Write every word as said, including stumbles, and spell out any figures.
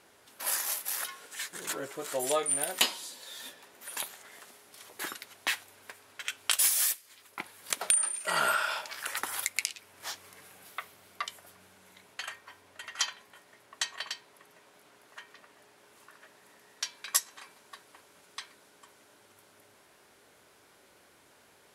Where I put the lug nuts.